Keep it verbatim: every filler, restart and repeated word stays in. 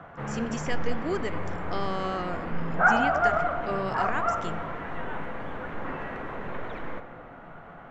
В семидесятые годы э, директор э, арабский